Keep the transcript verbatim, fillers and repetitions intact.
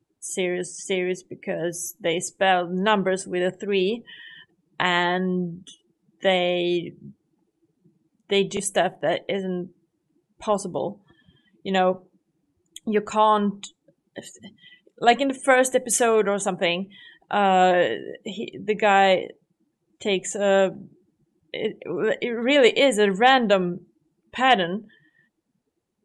series series because they spell numbers with a three, and they they do stuff that isn't possible. You know, you can't, like in the first episode or something, uh, he, the guy takes a, it, it really is a random pattern,